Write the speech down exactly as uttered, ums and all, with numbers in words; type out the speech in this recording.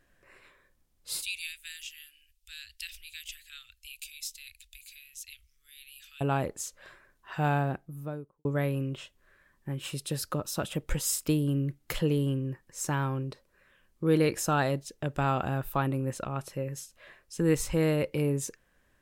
studio version, but definitely go check out the acoustic because it really highlights her vocal range, and she's just got such a pristine, clean sound. Really excited about uh, finding this artist. So this here is